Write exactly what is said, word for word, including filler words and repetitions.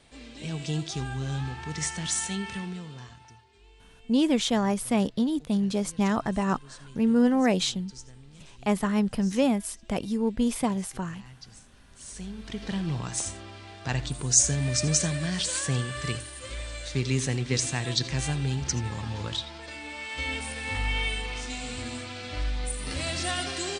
É alguém que eu amo por estar sempre ao meu lado. Neither shall I say anything just now about remuneration, as I am convinced that you will be satisfied. Sempre para nós, para que possamos nos amar sempre. Feliz aniversário de casamento, meu amor.